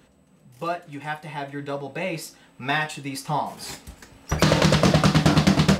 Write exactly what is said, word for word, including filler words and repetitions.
but you have to have your double bass match these toms.